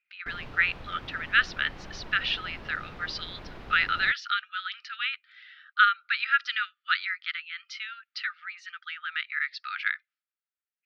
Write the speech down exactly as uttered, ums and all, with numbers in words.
be really great long-term investments, especially if they're oversold by others unwilling to wait. Um, but you have to know what you're getting into to reasonably limit your exposure.